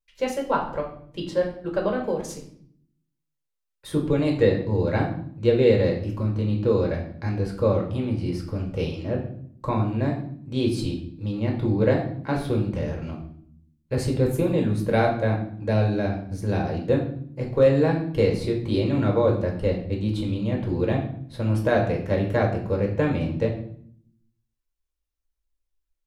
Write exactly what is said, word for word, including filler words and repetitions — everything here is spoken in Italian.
C S quattro, teacher Luca Bonacorsi. Supponete ora di avere il contenitore underscore images container con dieci miniature al suo interno. La situazione illustrata dalla slide è quella che si ottiene una volta che le dieci miniature sono state caricate correttamente